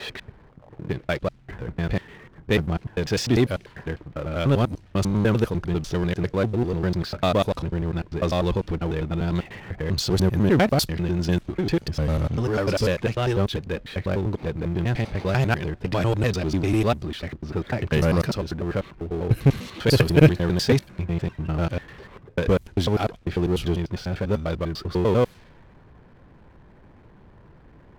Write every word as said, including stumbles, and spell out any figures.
like they might just be uh one must never the conclude so when they like little rings uh block when you're not as all of hope with there that I'm here so it's never right past in in to uh the said that I don't said that check like that and then pack like not there think I know that was really like blue check because I right cut off the recoverable so it's never in the safe anything uh but so I feel it was just this I felt that by so